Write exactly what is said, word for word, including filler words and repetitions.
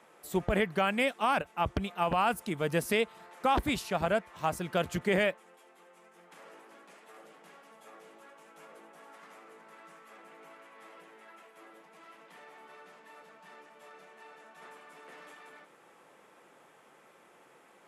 Superhit गाने और अपनी आवाज की वजह से काफी शोहरत हासिल कर चुके हैं।